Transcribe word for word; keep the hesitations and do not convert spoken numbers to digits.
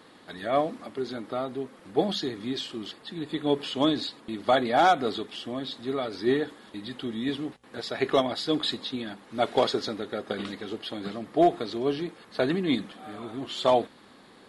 Anial apresentado bons serviços, significam opções e variadas opções de lazer e de turismo. Essa reclamação que se tinha na costa de Santa Catarina, que as opções eram poucas, hoje está diminuindo. Houve um salto.